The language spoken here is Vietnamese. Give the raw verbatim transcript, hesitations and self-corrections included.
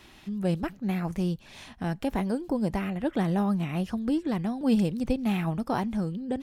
về mắt nào thì à, cái phản ứng của người ta là rất là lo ngại, không biết là nó nguy hiểm như thế nào, nó có ảnh hưởng đến